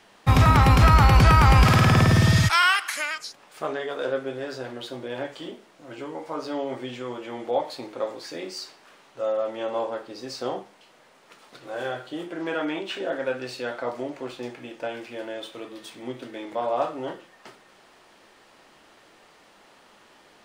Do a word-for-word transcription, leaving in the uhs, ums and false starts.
Fala aí galera, beleza? Emerson B R aqui. Hoje eu vou fazer um vídeo de unboxing para vocês da minha nova aquisição, né? Aqui primeiramente agradecer a Kabum por sempre estar enviando aí os produtos muito bem embalados, né?